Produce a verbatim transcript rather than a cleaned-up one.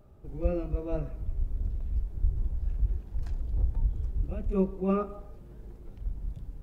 Gwala babala. Bato kwa